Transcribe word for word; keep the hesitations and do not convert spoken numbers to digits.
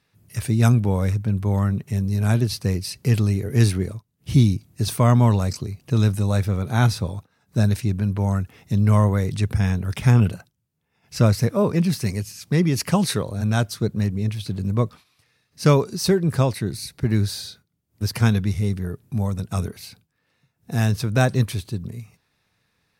If a young boy had been born in the United States, Italy, or Israel, he is far more likely to live the life of an asshole than if he had been born in Norway, Japan, or Canada. So I say, oh, interesting. It's maybe it's cultural, and that's what made me interested in the book. So certain cultures produce this kind of behavior more than others. And so that interested me.